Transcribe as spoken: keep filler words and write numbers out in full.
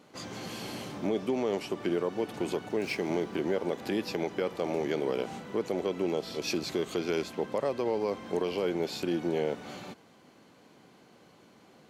Мы думаем, что переработку закончим мы примерно к третьему-пятому января. В этом году нас сельское хозяйство порадовало, урожайность средняя.